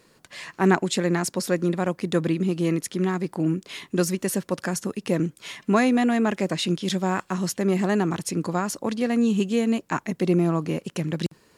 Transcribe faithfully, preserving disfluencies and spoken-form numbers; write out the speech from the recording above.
A naučili nás poslední dva roky dobrým hygienickým návykům. Dozvíte se v podcastu I K E M. Moje jméno je Markéta Šinkýřová a hostem je Helena Marcinková z oddělení hygieny a epidemiologie I K E M. Dobrý.